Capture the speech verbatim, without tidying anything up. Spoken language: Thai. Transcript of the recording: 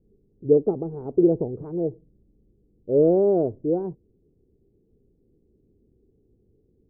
เดี๋ยวกลับมาหาปีละสองครั้งเลยเออดีป่ะ